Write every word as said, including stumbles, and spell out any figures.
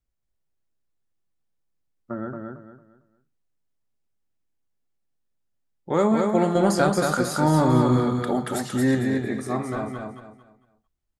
Ouais, ouais. Ouais, ouais, pour le moment, c'est un peu stressant euh, dans tout ce qui est examen.